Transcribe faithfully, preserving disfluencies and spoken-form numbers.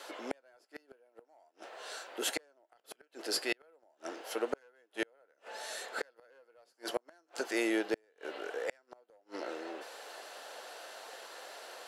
medan jag skriver en roman, då ska jag nog absolut inte skriva romanen, för då behöver jag inte göra det. Själva överraskningsmomentet är ju det, en av de